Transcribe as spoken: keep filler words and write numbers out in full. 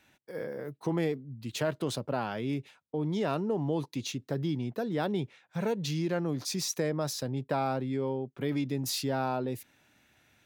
Eh, come di certo saprai, ogni anno molti cittadini italiani raggirano il sistema sanitario, previdenziale,